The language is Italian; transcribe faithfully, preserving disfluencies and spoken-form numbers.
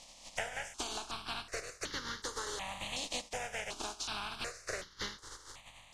È una stella con caratteristiche molto variabili e può avere braccia larghe o strette.